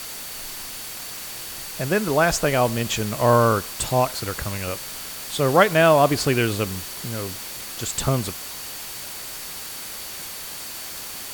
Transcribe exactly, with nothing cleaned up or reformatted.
And then the last thing I'll mention are talks that are coming up. So right now, obviously, there's um, you know, just tons of